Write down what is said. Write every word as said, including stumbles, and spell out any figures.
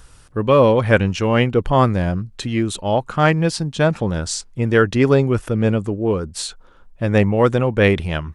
Ribault had enjoined upon them to use all kindness and gentleness in their dealing with the men of the woods, and they more than obeyed him.